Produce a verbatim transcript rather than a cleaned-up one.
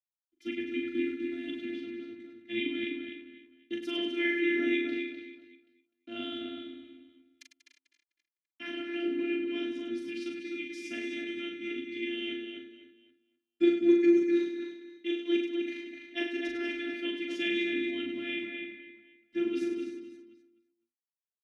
It's like a weekly event or something. Anyway, it's all very like, um, I don't know what it was. Was there something exciting about the idea? It, it, like, like, at the time it felt exciting in one way. There was,